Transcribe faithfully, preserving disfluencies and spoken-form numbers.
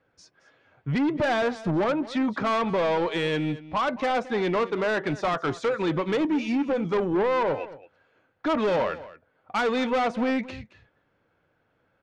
The best one two combo in podcasting in North American soccer, certainly, but maybe even the world. Good Lord. I leave last week.